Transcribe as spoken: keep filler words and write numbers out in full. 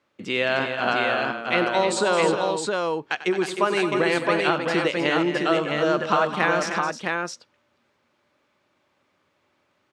Yeah, uh, and also, and also, it was funny it was ramping funny up ramping to the end, to the of, end the of the podcast. podcast.